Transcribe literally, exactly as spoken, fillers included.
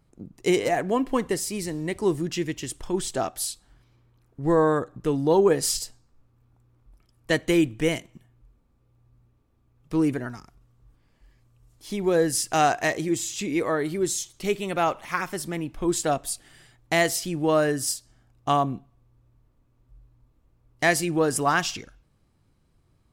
it, at one point this season, Nikola Vucevic's post-ups were the lowest that they'd been, believe it or not. He was uh, he was or he was taking about half as many post-ups as he was um, as he was last year.